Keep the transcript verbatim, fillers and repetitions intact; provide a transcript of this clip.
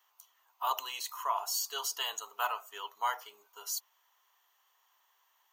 Audley's Cross still stands on the battlefield marking the